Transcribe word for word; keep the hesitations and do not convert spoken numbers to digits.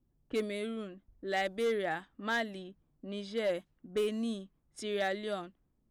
Cameroon, Liberia, Mali, Niger, Benin, Sierra Leone.